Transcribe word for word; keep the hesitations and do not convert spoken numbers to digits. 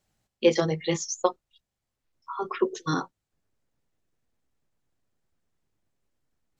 예전에 그랬었어? 아, 그렇구나.